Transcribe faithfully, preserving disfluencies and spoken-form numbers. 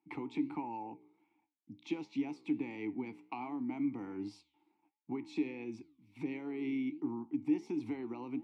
coaching call just yesterday with our members, which is very, this is very relevant